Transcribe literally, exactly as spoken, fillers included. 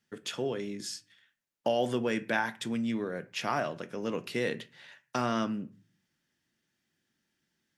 of toys all the way back to when you were a child, like a little kid. Um,